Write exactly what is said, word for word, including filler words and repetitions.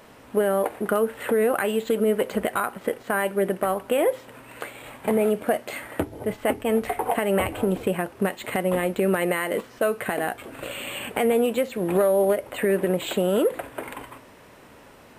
will go through. I usually move it to the opposite side where the bulk is. And then you put the second cutting mat. Can you see how much cutting I do? My mat is so cut up. And then you just roll it through the machine.